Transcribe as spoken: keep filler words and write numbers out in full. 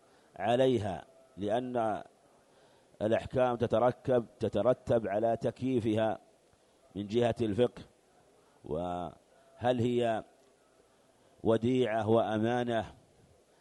عليها، لأن الأحكام تتركب تترتب على تكييفها من جهة الفقه، وهل هي وديعة وأمانة